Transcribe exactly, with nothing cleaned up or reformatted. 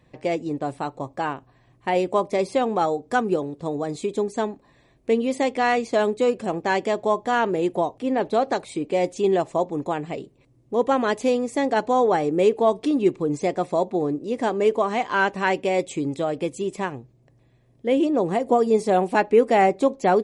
嘅現代化國家，係國際商貿、金融同運輸中心，並與世界上最強大嘅國家美國建立咗特殊嘅戰略夥伴關係。奧巴馬稱新加坡為美國堅如磐石嘅夥伴，以及美國喺亞太嘅存在嘅支撐。李顯龍喺國宴上發表嘅祝酒